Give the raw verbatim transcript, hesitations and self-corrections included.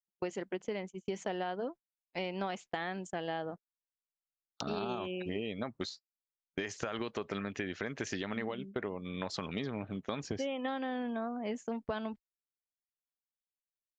pues el pretzel en sí sí es salado, eh, no es tan salado. Ah, Y okey. No, pues, es algo totalmente diferente. Se llaman igual, ujú. pero no son lo mismo, entonces. Sí, no, no, no, no, es un pan un